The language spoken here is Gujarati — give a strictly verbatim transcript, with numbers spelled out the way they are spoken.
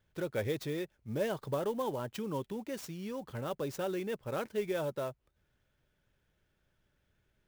મિત્ર કહે છે, મેં અખબારોમાં વાંચ્યું નહોતું કે સી.ઈ.ઓ. ઘણા પૈસા લઈને ફરાર થઈ ગયા હતા.